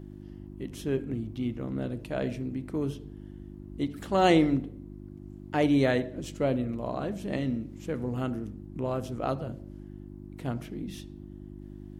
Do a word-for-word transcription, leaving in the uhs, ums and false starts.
It certainly did on that occasion, because it claimed eighty-eight Australian lives and several hundred lives of other countries.